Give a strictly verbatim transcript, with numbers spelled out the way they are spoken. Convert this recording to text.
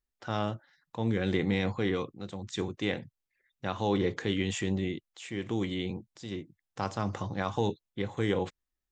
它公园里面会有那种酒店，然后也可以允许你去露营，自己搭帐篷，然后也会有